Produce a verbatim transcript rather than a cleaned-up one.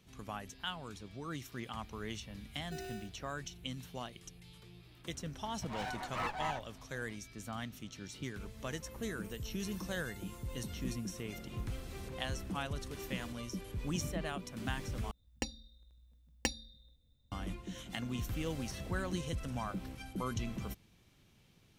provides hours of worry-free operation and can be charged in flight. It's impossible to cover all of Clarity's design features here, but it's clear that choosing Clarity is choosing safety. As pilots with families, we set out to maximize, and we feel we squarely hit the mark, merging